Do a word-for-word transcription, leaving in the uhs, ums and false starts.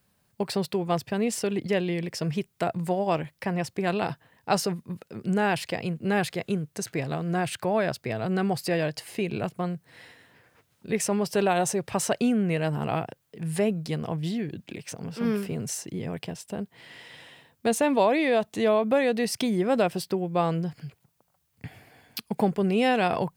Och som storbandspianist så gäller ju liksom hitta var kan jag spela. Alltså när ska jag, in, när ska jag inte spela och när ska jag spela? När måste jag göra ett fill? Att man liksom måste lära sig att passa in i den här väggen av ljud liksom, som mm. finns i orkestern. Men sen var det ju att jag började skriva där för storband och komponera och